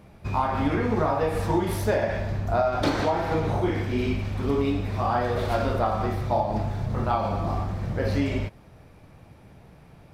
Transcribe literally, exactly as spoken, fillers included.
A i ryw raddau ffrwythau uh, gwaith ymchwilio byddwn ni'n cael yn y ddarlith hon prynawn yma. Felly,